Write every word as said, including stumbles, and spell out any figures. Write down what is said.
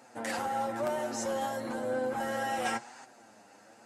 Cobwebs on the way.